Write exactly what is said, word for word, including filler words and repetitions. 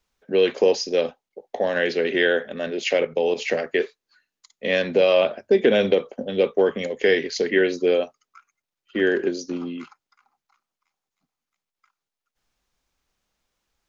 really close to the coronaries right here, and then just try to bolus track it. And uh, I think it ended up ended up working okay. So here's the here is the